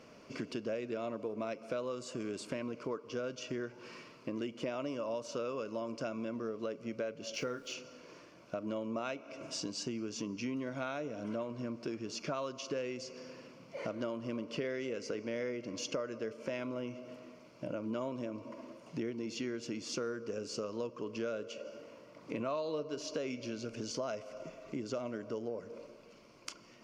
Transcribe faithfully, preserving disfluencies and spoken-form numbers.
Today, the Honorable Mike Fellows, who is family court judge here in Lee County, also a longtime member of Lakeview Baptist Church. I've known Mike since he was in junior high. I've known him through his college days. I've known him and Carrie as they married and started their family. And I've known him during these years he served as a local judge. In all of the stages of his life, he has honored the Lord.